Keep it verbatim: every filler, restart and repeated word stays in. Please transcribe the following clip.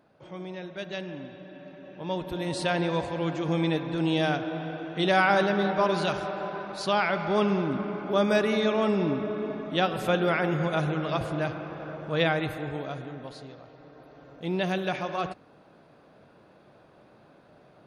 من البدن وموت الإنسان وخروجه من الدنيا إلى عالم البرزخ صعب ومرير يغفل عنه أهل الغفلة ويعرفه أهل البصيرة. إنها اللحظات